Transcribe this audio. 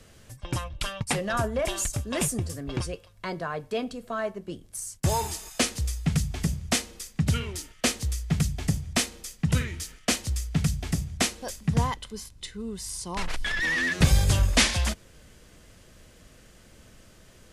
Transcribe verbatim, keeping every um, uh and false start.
So now let us listen to the music and identify the beats. One, two, three. But that was too soft.